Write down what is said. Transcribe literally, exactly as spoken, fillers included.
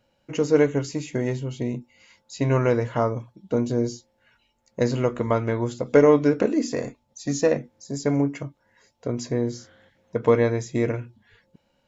mucho hacer ejercicio y eso sí, sí no lo he dejado. Entonces, eso es lo que más me gusta. Pero de peli sé, sí sé, sí sé mucho. Entonces, te podría decir